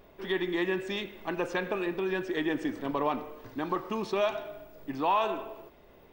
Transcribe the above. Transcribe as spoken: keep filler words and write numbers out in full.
Investigating agency and the central intelligence agencies, number one. Number two, sir, it's all